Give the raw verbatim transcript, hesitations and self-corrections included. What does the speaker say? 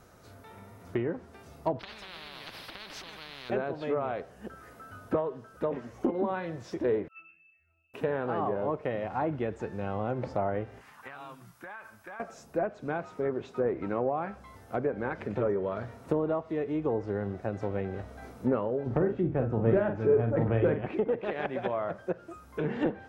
Beer? Oh, that's right. The, the, the line state. Can I guess? Oh, okay, I gets it now. I'm sorry. Um, that that's that's Matt's favorite state. You know why? I bet Matt can tell you why. Philadelphia Eagles are in Pennsylvania. No. Hershey, Pennsylvania is in Pennsylvania. The, the candy bar.